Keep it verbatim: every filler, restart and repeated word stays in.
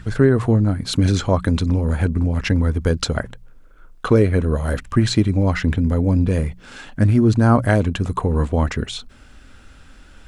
For three or four nights, Missus Hawkins and Laura had been watching by the bedside. Clay had arrived, preceding Washington by one day, and he was now added to the corps of watchers.